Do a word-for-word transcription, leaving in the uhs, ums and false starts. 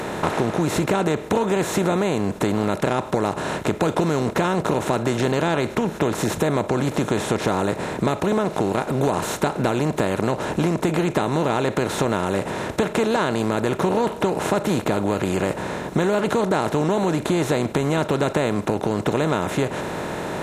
con cui si cade progressivamente in una trappola che poi come un cancro fa degenerare tutto il sistema politico e sociale, ma prima ancora guasta dall'interno l'integrità morale personale, perché l'anima del corrotto fatica a guarire. Me lo ha ricordato un uomo di chiesa impegnato da tempo contro le mafie,